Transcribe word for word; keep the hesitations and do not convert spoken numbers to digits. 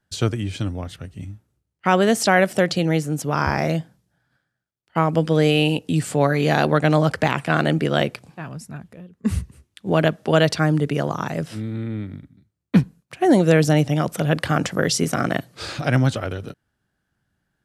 Show that you shouldn't have watched, Becky. Probably the start of thirteen Reasons Why. Probably Euphoria. We're going to look back on and be like, that was not good. What a what a time to be alive. Mm. I'm trying to think if there was anything else that had controversies on it. I didn't watch either of them.